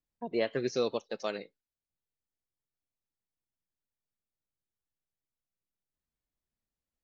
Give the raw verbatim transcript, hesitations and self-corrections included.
ভাবি এত কিছু করতে পারে।